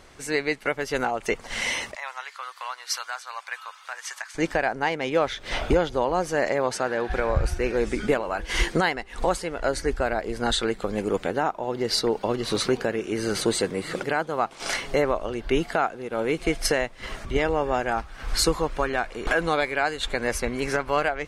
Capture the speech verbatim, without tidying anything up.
Svi biti profesionalci. Evo, na likovnu koloniju se odazvalo preko dvadesetak slikara. Naime, još, još dolaze. Evo, sada je upravo stigao i Bjelovar. Naime, osim slikara iz naše likovne grupe, da, ovdje su, ovdje su slikari iz susjednih gradova. Evo, Lipika, Virovitice, Bjelovara, Suhopolja i Nove Gradiške, ne smijem njih zaboraviti.